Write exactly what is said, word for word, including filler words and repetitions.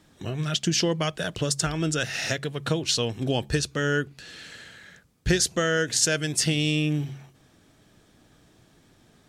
I'm not too sure about that. Plus, Tomlin's a heck of a coach. So I'm going Pittsburgh. Pittsburgh seventeen.